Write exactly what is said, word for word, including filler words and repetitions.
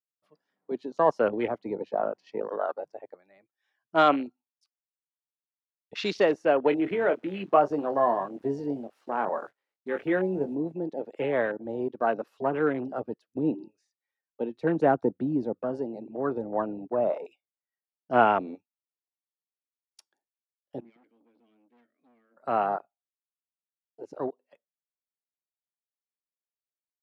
which is also, we have to give a shout out to Sheila Love. That's a heck of a name. Um, she says, uh, when you hear a bee buzzing along, visiting a flower, you're hearing the movement of air made by the fluttering of its wings. But it turns out that bees are buzzing in more than one way. Um, and the article goes on, there are, uh,